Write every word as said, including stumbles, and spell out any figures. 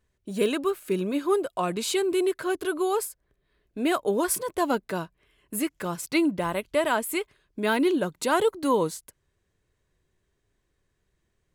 ییٚلہ بہٕ فلمہ ہنٛد آڈیشن دنہٕ خٲطرٕ گوس، مےٚ اوس نہٕ توقع ز کاسٹنگ ڈایریکٹر آسہ میانِہ لۄکچارک دوست۔